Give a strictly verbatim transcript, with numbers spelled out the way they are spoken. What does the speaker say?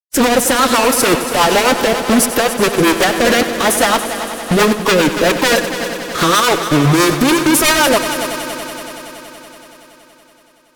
चोरसां हांव सोदतालों तें पुस्तक विक्रेत्या कडेन आसा म्हूण कळटकच हांव उमेदीन पिसो जालो.